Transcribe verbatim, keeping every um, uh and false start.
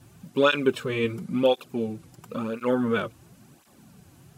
blend between multiple uh, NORMA map